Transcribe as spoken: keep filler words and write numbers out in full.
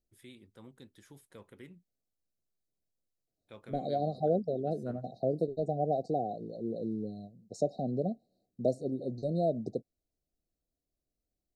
في انت ممكن تشوف كوكبين، ما كوكبين يعني انا بيبقوا حاولت في والله، يعني السنة. انا حاولت كذا مره اطلع ال- ال- ال- السطح عندنا، بس ال- الدنيا بتبقى